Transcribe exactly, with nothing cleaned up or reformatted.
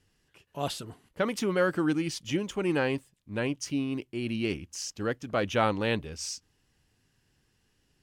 Awesome. Coming to America released June twenty-ninth, nineteen eighty-eight, directed by John Landis.